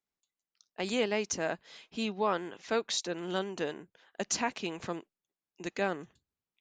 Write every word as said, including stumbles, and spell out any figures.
A year later, he won Folkestone London, attacking from the gun.